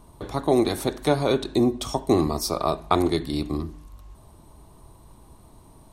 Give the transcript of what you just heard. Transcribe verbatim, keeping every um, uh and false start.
der Packung der Fettgehalt in Trockenmasse angegeben.